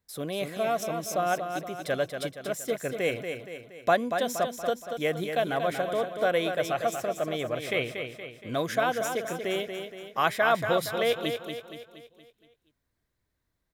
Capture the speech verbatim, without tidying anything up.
सुनेह्रा संसार् इति चलच्चित्रस्य कृते पञ्चसप्तत्यधिकनवशतोत्तरैकसहस्रतमे वर्षे नौशादस्य कृते आशा भोसले